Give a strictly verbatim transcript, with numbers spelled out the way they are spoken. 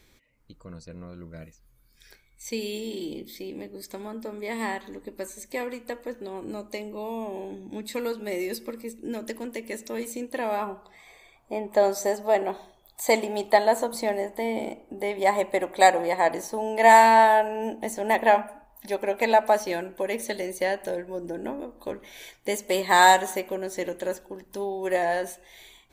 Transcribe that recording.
y conocer nuevos lugares. Sí, sí, me gusta un montón viajar. Lo que pasa es que ahorita pues no, no tengo mucho los medios porque no te conté que estoy sin trabajo. Entonces, bueno, se limitan las opciones de, de viaje, pero claro, viajar es un gran, es una gran, yo creo que la pasión por excelencia de todo el mundo, ¿no? Con despejarse, conocer otras culturas.